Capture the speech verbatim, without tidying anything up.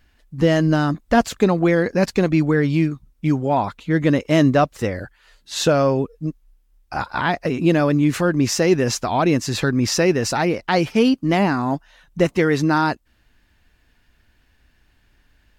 then um, that's going to where that's going to be where you you walk. You're going to end up there. So I, you know, and you've heard me say this, the audience has heard me say this. I, I hate now that there is not